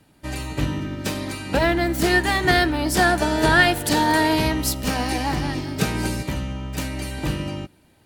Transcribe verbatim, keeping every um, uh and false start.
Burning through the memories of a lifetime's past.